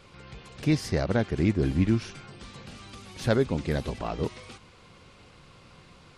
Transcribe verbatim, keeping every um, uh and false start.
¿Qué se habrá creído el virus? ¿Sabe con quién ha topado?